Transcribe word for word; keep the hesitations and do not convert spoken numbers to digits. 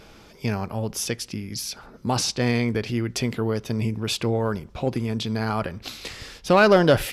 you know, an old sixties Mustang that he would tinker with and he'd restore and he'd pull the engine out. And so I learned a,